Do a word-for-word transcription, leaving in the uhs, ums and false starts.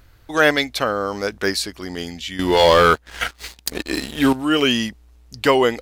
programming term that basically means you are you're really going